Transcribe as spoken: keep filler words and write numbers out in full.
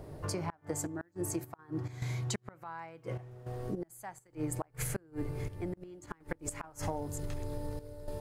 to have this emergency fund to provide necessities like food in the meantime for these households.